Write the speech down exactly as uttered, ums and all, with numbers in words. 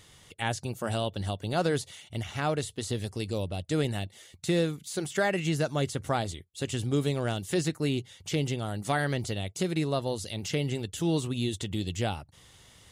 asking for help and helping others, and how to specifically go about doing that, to some strategies that might surprise you, such as moving around physically, changing our environment and activity levels, and changing the tools we use to do the job.